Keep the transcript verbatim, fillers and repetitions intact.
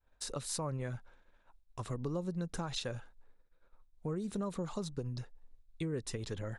of Sonia, of her beloved Natasha, or even of her husband, irritated her.